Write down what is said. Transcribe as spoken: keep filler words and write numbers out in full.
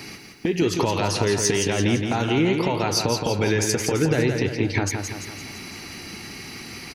به جز کاغذهای صیقلی، بقیه کاغذها قابل استفاده در این تکنیک هستند.